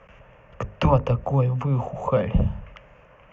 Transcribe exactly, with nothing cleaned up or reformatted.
кто такой выхухоль?